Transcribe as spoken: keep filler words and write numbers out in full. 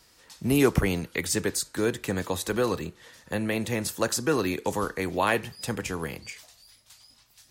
Neoprene exhibits good chemical stability and maintains flexibility over a wide temperature range.